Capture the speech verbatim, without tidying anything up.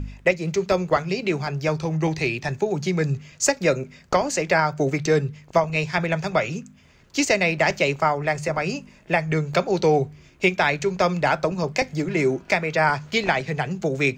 Đại diện Trung tâm Quản lý điều hành giao thông đô thị Thành phố Hồ Chí Minh xác nhận có xảy ra vụ việc trên vào ngày hai mươi lăm tháng bảy. Chiếc xe này đã chạy vào làn xe máy, làn đường cấm ô tô. Hiện tại, trung tâm đã tổng hợp các dữ liệu camera ghi lại hình ảnh vụ việc